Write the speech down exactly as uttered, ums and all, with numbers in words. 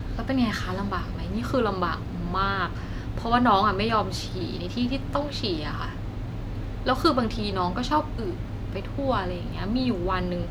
แล้วเป็นไงคะลำบากไหมนี่คือลำบากมากเพราะว่าน้องอ่ะไม่ยอมฉี่ในที่ที่ต้องฉี่อะค่ะแล้วคือบางทีน้องก็ชอบอึไปทั่วอะไรอย่างเงี้ยมีอยู่วันหนึ่ง